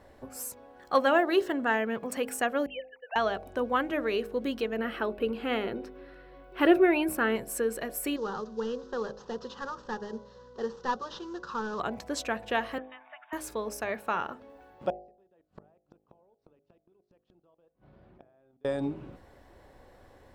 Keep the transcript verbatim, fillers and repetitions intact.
Although a reef environment will take several years to develop, the Wonder Reef will be given a helping hand. Head of Marine Sciences at SeaWorld, Wayne Phillips, said to Channel seven that establishing the coral onto the structure had been successful so far. Basically, they frag the coral, so they take little sections of it and then